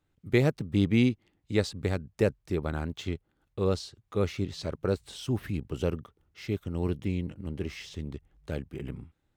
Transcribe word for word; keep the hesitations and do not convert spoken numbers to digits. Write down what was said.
بیہت baby یَس بیہت دٮ۪د تہِ وَنان چھِ، ٲس کٲشِرۍ سرپرست صوٗفی بُزرگ شیخ نور الدین نند ریشی سٕنز طٲلبہِ علم۔